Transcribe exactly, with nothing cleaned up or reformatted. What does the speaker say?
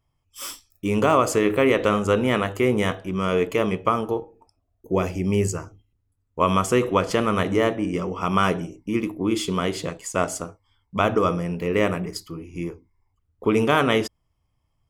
Ingawa serikali ya Tanzania na Kenya imewawekea mipango kuwahimiza Wamasai kuachana na jadi ya uhamaji ili kuishi maisha ya kisasa, bado wameendelea na desturi hiyo. Kulingana na